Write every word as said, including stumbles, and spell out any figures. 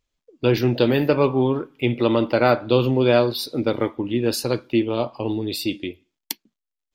L'Ajuntament de Begur implementarà dos models de recollida selectiva al municipi.